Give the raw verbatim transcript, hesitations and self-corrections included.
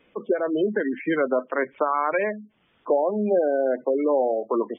Chiaramente riuscire ad apprezzare con eh, quello, quello che